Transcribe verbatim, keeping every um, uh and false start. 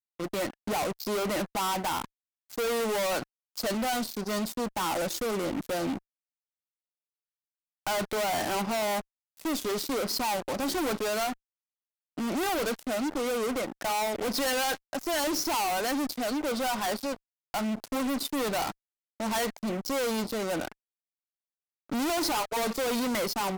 有点咬肌有点发达，所以我前段时间去打了瘦脸针。呃，对，然后确实是有效果，但是我觉得，嗯，因为我的颧骨又有点高，我觉得虽然小了，但是颧骨这还是嗯突出去的，我还挺介意这个的。你有想过做医美项目